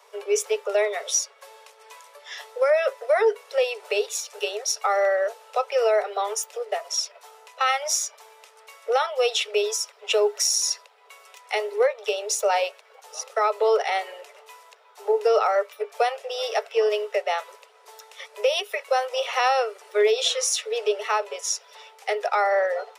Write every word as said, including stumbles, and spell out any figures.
linguistic learners. Wordplay-based games are popular among students. Puns, language-based jokes, and word games like Scrabble and Boogle are frequently appealing to them. They frequently have voracious reading habits and are